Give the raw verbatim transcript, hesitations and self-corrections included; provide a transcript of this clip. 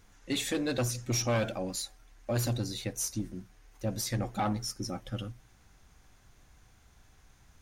Ich finde, das sieht bescheuert aus, äußerte sich jetzt Steven, der bisher noch gar nichts gesagt hatte.